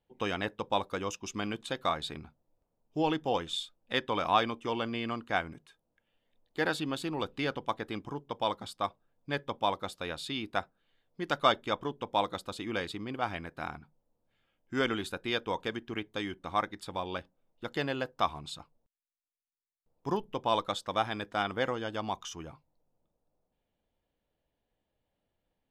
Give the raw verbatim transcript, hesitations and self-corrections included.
brutto- ja nettopalkka joskus mennyt sekaisin. Huoli pois, et ole ainut, jolle niin on käynyt. Keräsimme sinulle tietopaketin bruttopalkasta, nettopalkasta ja siitä, mitä kaikkia bruttopalkastasi yleisimmin vähennetään. Hyödyllistä tietoa kevytyrittäjyyttä harkitsevalle ja kenelle tahansa. Bruttopalkasta vähennetään veroja ja maksuja.